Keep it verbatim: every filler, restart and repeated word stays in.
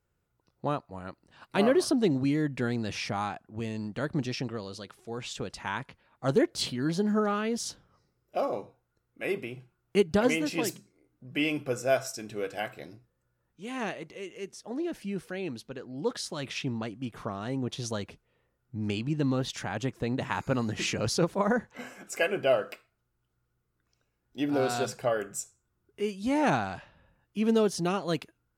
Womp womp. I oh. noticed something weird during the shot when Dark Magician Girl is like forced to attack. Are there tears in her eyes? Oh, maybe. It does I mean, this she's like being possessed into attacking. Yeah, it, it, it's only a few frames, but it looks like she might be crying, which is like maybe the most tragic thing to happen on the show so far. It's kind of dark. Even though uh, it's just cards. It, yeah. Even though it's not like